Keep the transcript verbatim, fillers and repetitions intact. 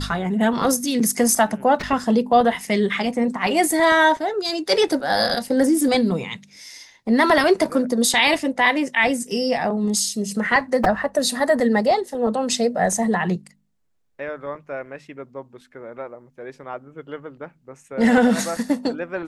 يعني فاهم قصدي، السكيلز بتاعتك واضحة، خليك واضح في الحاجات اللي انت عايزها، فاهم يعني الدنيا تبقى في اللذيذ منه يعني. انما لو انت كنت مش عارف انت عايز عايز ايه، او مش مش محدد، او حتى مش محدد المجال، فالموضوع مش هيبقى سهل عليك. ايوه، لو انت ماشي بتضبش كده، لا لا ما تقليش، انا عديت الليفل ده، بس آه، انا بقى الليفل